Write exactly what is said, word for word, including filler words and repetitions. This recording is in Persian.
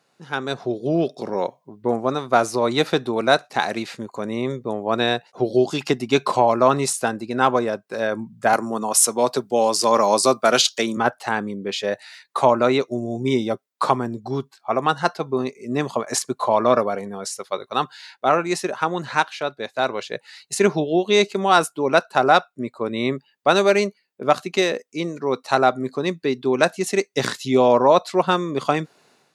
همه حقوق رو به عنوان وظایف دولت تعریف میکنیم، به عنوان حقوقی که دیگه کالا نیستن، دیگه نباید در مناسبات بازار آزاد براش قیمت تعیین بشه، کالای عمومی یا کامن گود. حالا من حتی ب... نمیخوام اسم کالا رو برای اینا استفاده کنم، برای یه سری همون حق شاید بهتر باشه، یه سری حقوقیه که ما از دولت طلب میکنیم. بنابراین وقتی که این رو طلب میکنیم به دولت یه سری اختیارات رو هم میخوایم